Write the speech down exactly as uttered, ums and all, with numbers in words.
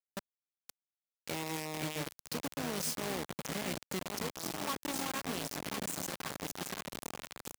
é, tudo começou, né, tem todo um aprimoramento, né, nessas etapas.